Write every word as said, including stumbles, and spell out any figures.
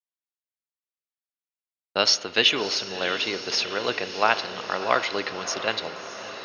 Thus, the visual similarity of the Cyrillic and Latin are largely coincidental.